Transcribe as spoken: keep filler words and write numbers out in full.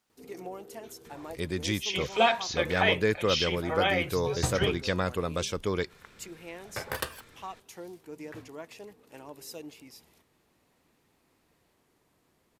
ed Egitto. L'abbiamo detto, l'abbiamo ribadito, è stato richiamato l'ambasciatore.